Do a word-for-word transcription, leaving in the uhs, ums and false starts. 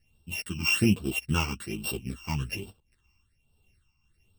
is to the simplest narratives of mythology.